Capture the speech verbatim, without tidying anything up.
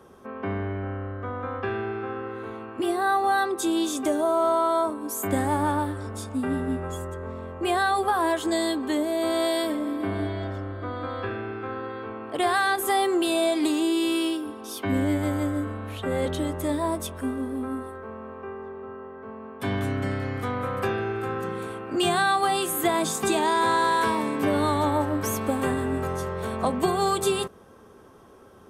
Miałam dziś dostać list, miał ważny być. Razem mieliśmy przeczytać go. Miałeś za ścianą spać, obudzić.